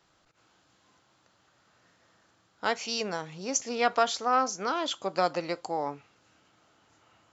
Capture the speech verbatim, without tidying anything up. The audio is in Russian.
афина если я пошла знаешь куда далеко